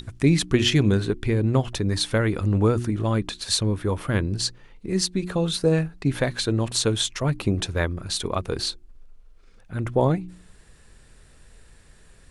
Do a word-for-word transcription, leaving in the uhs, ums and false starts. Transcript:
If these presumers appear not in this very unworthy light to some of your friends, it is because their defects are not so striking to them as to others. And why?